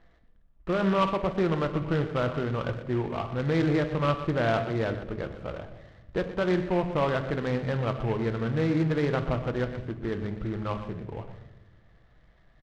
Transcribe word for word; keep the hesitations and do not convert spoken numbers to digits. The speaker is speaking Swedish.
Drömmar för personer med funktionsvariationer är stora, men möjligheterna tyvärr rejält begränsade. Detta vill Forshagaakademin ändra på genom en ny individanpassad yrkesutbildning på gymnasienivå.